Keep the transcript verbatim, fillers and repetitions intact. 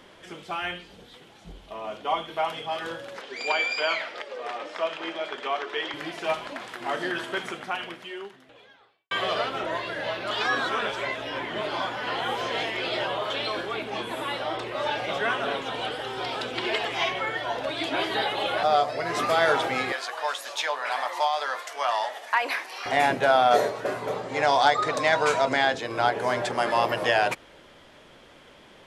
Some time. Uh, Dog the Bounty Hunter, his wife Beth, uh, son Leland, and daughter baby Lisa are here to spend some time with you. Uh, what inspires me is, of course, the children. I'm a father of twelve. I know. And, uh, you know, I could never imagine not going to my mom and dad.